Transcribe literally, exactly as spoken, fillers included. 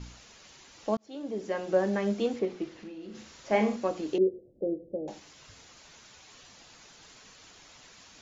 fourteen December nineteen fifty-three, ten forty-eight oh four.